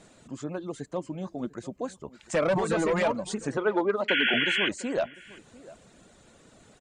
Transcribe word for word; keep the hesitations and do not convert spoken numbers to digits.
de los Estados Unidos con el presupuesto. Cerremos el gobierno. Sí, se cierra el gobierno hasta que el Congreso decida.